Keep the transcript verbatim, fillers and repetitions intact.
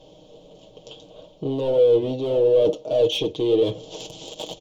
Новое видео влад а четыре.